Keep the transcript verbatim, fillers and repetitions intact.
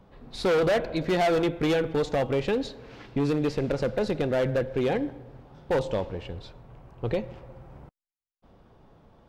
so that if you have any pre and post operations using these interceptors, you can write that pre and post operations. Okay.